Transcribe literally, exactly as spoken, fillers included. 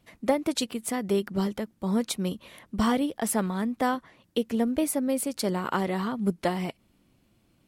दंत चिकित्सा देखभाल तक पहुंच में भारी असमानता एक लंबे समय से चला आ रहा मुद्दा है।